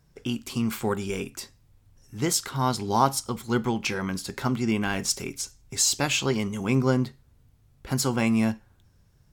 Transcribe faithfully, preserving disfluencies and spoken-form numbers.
eighteen forty-eight. This caused lots of liberal Germans to come to the United States, especially in New England, Pennsylvania,